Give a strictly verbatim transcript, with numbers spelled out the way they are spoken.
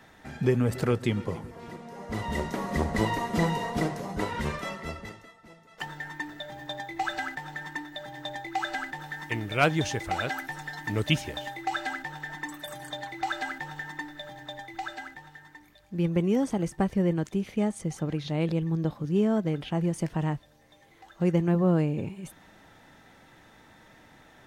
de nuestro tiempo. En Radio Sefarat, noticias. Bienvenidos al espacio de noticias sobre Israel y el mundo judío de Radio Sefarat. Hoy de nuevo eh,